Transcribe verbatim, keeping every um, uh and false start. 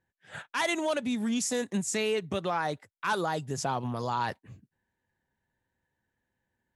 I didn't want to be recent and say it, but like, I like this album a lot.